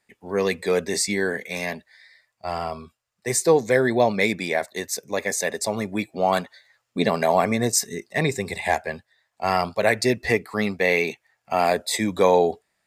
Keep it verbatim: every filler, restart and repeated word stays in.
really good this year, and um, they still very well may be. After it's like I said, it's only week one. We don't know. I mean, it's it, anything could happen. Um, but I did pick Green Bay uh, to go